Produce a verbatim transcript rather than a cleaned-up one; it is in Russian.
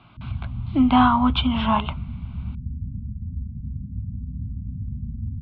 Да, очень жаль.